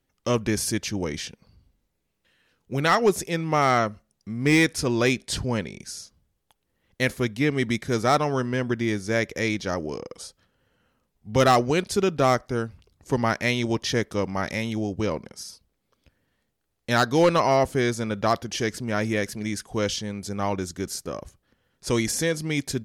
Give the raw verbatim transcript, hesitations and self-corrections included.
of this situation. When I was in my mid to late twenties, and forgive me because I don't remember the exact age I was, but I went to the doctor for my annual checkup, my annual wellness. And I go in the office and the doctor checks me out. He asks me these questions and all this good stuff. So he sends me to